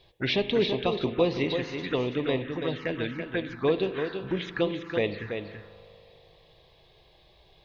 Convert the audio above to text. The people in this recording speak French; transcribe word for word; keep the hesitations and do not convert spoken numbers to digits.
Le château et son parc boisé se situent dans le domaine commercial de Lippensgode-Bullskampfeld.